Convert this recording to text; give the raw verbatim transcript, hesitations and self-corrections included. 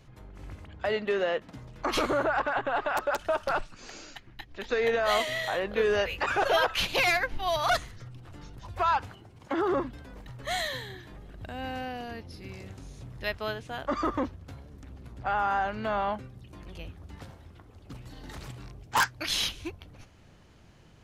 I didn't do that. Just so you know, I didn't do that. So careful! Fuck! Oh, jeez. Did I blow this up? uh, no. Okay.